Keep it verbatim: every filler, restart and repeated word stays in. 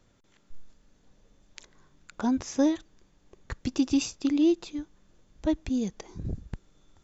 концерт к пятидесятилетию победы